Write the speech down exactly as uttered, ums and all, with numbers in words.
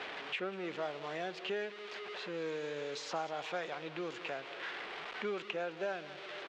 چون میفرمایند که صرفه یعنی دور کرد. دور کردن